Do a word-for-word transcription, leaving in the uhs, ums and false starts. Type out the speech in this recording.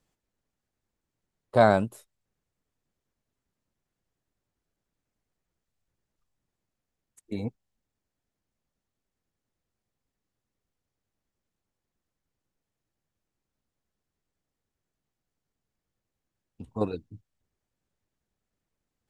Kant. Sí. Correcto.